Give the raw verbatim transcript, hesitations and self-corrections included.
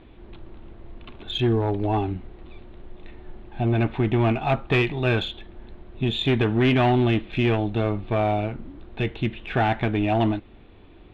zero one. And then if we do an update list, you see the read-only field of uh, that keeps track of the element.